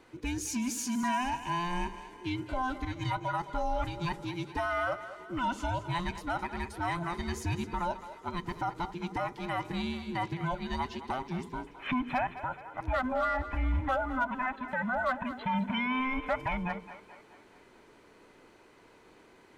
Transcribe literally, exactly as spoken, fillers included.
Intensissime eh, incontri di laboratori, di attività. Non so, Alex, ma Alex è una delle sedi, però avete fatto attività anche in altri, in altri luoghi della città, giusto? Sì, certo. Abbiamo altri luoghi della città, altri centri. Va bene.